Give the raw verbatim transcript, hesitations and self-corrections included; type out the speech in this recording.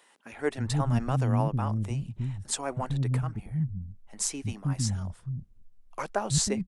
I heard him tell my mother all about thee, and so I wanted to come here, and see thee myself. Art thou sick,